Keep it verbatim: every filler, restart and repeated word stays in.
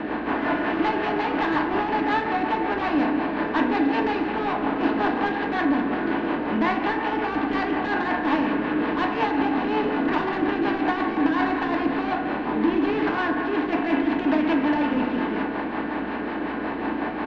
नहीं नहीं कहा, उन्होंने कहा बैठक बुलाइए, अध्यक्ष जी ने इसको इसको स्पष्ट कर दूं, बैठक एक औपचारिकता मात्र है। अभी अध्यक्ष जी प्रधानमंत्री जी ने कहा कि बारह तारीख को डीजी और चीफ सेक्रेटरी की बैठक बुलाई गई थी।